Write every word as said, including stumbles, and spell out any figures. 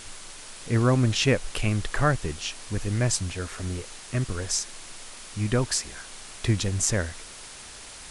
A Roman ship came to Carthage with a messenger from the Empress Eudoxia to Genseric.